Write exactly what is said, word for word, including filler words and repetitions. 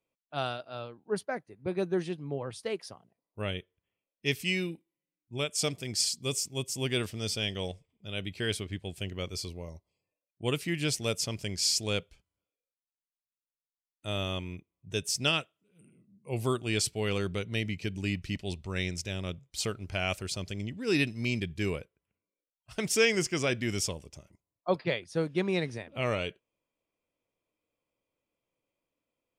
uh, uh, respected because there's just more stakes on it. Right. If you let something, let's let's look at it from this angle, and I'd be curious what people think about this as well. What if you just let something slip um, that's not overtly a spoiler, but maybe could lead people's brains down a certain path or something, and you really didn't mean to do it? I'm saying this because I do this all the time. Okay, so give me an example. All right.